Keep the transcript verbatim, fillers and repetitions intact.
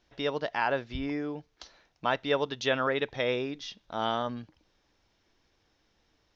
be able to add a view, might be able to generate a page. Um,